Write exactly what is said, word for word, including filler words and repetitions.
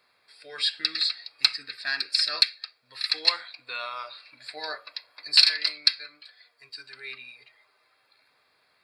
four screws into the fan itself before the before inserting them into the radiator.